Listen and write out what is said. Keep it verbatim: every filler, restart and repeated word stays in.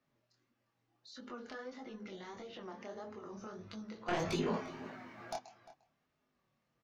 Su portada es adintelada y rematada por un frontón decorativo.